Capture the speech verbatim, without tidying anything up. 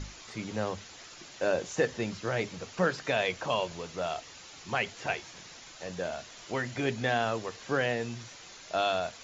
to, you know, uh, set things right. And the first guy I called was uh, Mike Tyson. And uh, we're good now. We're friends. Uh,